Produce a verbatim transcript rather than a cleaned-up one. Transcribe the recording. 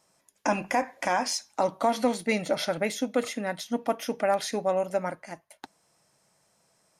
En cap cas, el cost dels béns o serveis subvencionats no pot superar el seu valor de mercat.